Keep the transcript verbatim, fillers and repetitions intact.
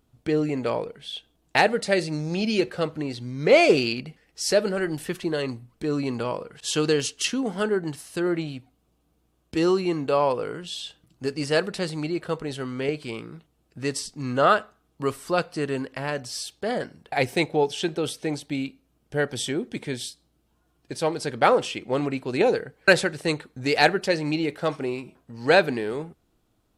billion dollars. Advertising media companies made seven hundred fifty-nine billion dollars. So there's two hundred thirty billion dollars that these advertising media companies are making that's not reflected in ad spend. I think, well, should those things be pari passu? Because it's almost like a balance sheet. One would equal the other. I start to think the advertising media company revenue